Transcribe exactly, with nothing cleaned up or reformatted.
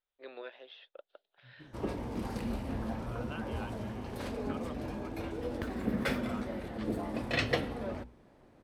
جيم وحش ف... آه لا يعني جرب